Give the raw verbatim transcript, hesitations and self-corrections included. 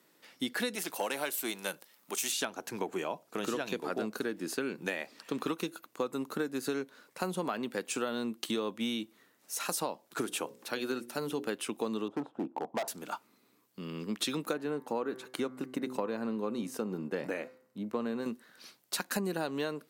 이 크레딧을 거래할 수 있는 뭐 주식시장 같은 거고요. 그런 그렇게 받은 거고. 크레딧을 네. 그럼 그렇게 받은 크레딧을 탄소 많이 배출하는 기업이 사서 그렇죠. 자기들 탄소 배출권으로 쓸 수도 있고. 맞습니다. 음, 지금까지는 거래 기업들끼리 거래하는 거는 있었는데 네. 이번에는 착한 일 하면